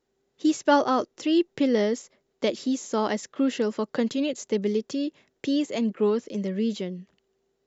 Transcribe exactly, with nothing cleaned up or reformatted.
He spelled out three pillars that he saw as crucial for continued stability, peace and growth in the region.